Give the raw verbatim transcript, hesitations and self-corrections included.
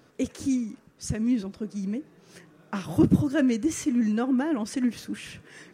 et qui s'amuse, entre guillemets, à reprogrammer des cellules normales en cellules souches.